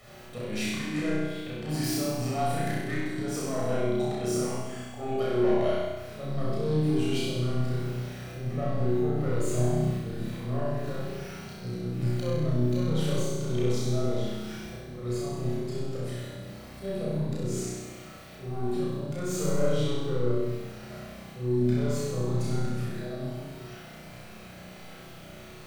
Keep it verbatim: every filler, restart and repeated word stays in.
Então, ele explica a posição de África dentro dessa nova era de cooperação com a Europa. Armatou justamente um plano de cooperação econômica em, torno, em todas as facetas relacionadas à cooperação com o continente africano. O que é que acontece? O que acontece hoje é que o interesse para o continente africano